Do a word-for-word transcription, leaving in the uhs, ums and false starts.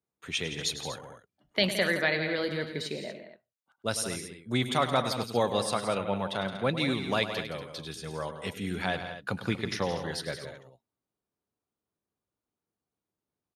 Appreciate your support. Thanks, everybody. We really do appreciate it. Leslie, we've talked about this before, but let's talk about it one more time. When do you like to go to Disney World if you had complete control of your schedule?